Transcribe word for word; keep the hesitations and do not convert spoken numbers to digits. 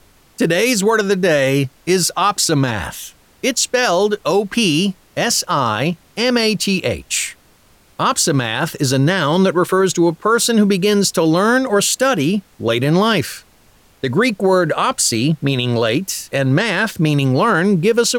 Today's word of the day is opsimath. It's spelled O P S I M A T H. Opsimath is a noun that refers to a person who begins to learn or study late in life. The Greek word opsi, meaning late, and math, meaning learn, give us